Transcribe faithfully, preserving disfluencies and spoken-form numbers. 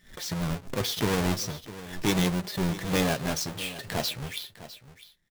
or stories, and being able to convey that message to customers.